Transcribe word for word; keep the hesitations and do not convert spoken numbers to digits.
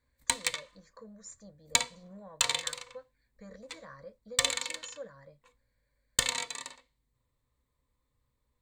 convertire il combustibile di nuovo in acqua per liberare l'energia solare.